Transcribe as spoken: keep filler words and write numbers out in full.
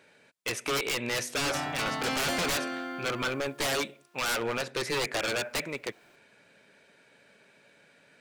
es que en estas, en las preparatorias, normalmente hay alguna especie de carrera técnica.